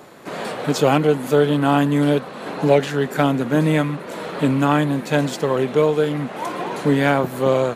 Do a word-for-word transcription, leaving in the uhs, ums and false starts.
It's a one hundred thirty-nine unit luxury condominium in nine and ten story building. We have uh,